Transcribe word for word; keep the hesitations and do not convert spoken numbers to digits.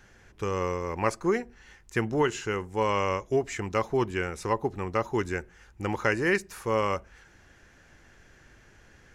Москвы, тем больше в общем доходе, совокупном доходе домохозяйств